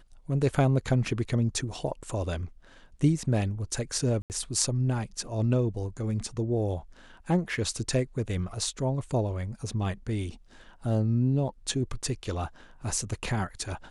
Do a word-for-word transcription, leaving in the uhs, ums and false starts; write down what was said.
When they found the country becoming too hot for them, these men would take service with some knight or noble going to the war, anxious to take with him as strong a following as might be, and not too particular as to the character